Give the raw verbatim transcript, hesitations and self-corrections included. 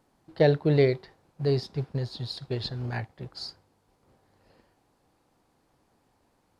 calculate the stiffness distribution matrix.